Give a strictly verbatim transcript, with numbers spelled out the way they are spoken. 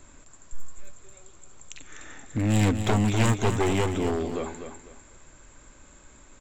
Нет, там ягода я долго.